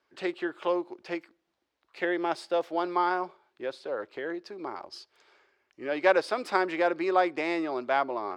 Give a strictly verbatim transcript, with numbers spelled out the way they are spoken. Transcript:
take your cloak, take, carry my stuff one mile? Yes, sir. Carry two miles. You know, you got to, sometimes you got to be like Daniel in Babylon.